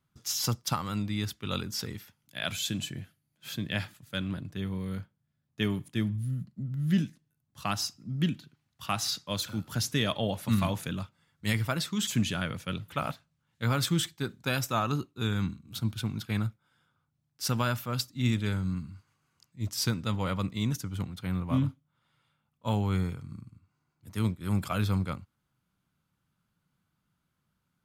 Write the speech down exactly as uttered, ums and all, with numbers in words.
så tager man lige og spiller lidt safe. Ja, er du sindssyg. Ja, for fanden, mand. Det er jo, det er jo, det er jo vildt pres, vildt pres at skulle præstere over for mm. fagfæller. Men jeg kan faktisk huske, synes jeg i hvert fald. Klart. Jeg kan faktisk huske, det, da jeg startede øh, som personlig træner, så var jeg først i et, øh, i et center, hvor jeg var den eneste personlige træner, der var mm. der. Og øh, det er jo en, det er jo en gratis omgang.